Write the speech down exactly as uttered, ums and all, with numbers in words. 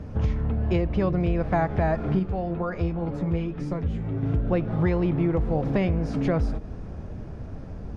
It appealed to me the fact that people were able to make such like really beautiful things just